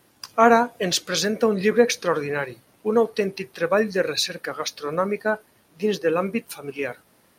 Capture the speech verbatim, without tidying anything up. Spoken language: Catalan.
Ara ens presenta un llibre extraordinari, un autèntic treball de recerca gastronòmica dins de l'àmbit familiar.